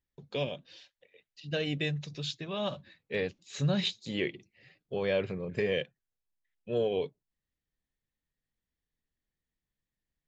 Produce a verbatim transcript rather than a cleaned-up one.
とか、一大イベントとしては、えー綱引きをやるので、もう、